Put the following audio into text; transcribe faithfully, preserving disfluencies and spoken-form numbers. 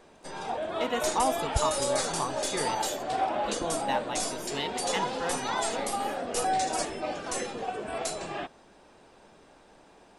It is also popular among tourists, people that like to swim, and bird watchers.